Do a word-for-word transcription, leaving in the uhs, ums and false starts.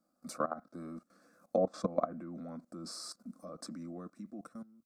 interactive. Also, I do want this uh, to be where people can